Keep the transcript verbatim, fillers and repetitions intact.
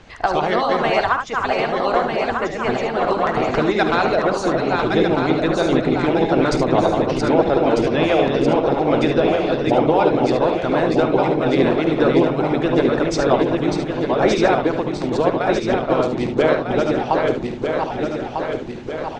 او هو ما يلعبش في ايام المباراه، ما يلعبش في ايام المباراه. خلينا نعلق بس الجيم مهم جدا، يمكن في نقطه الناس ما تعرفهاش، النقطه الاولانيه والنقطه مهمه جدا، موضوع الانذارات كمان ده مهم لينا، لان ده دور مهم جدا لكابتن سيد عبد الحفيظ. اي لاعب بياخد انذار، اي لاعب بيتباع لازم يحط بيتباع لازم يحط بيتباع